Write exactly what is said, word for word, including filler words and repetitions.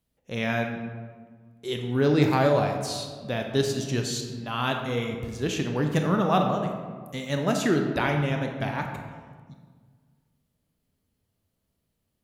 And it really highlights that this is just not a position where you can earn a lot of money. Unless you're a dynamic back,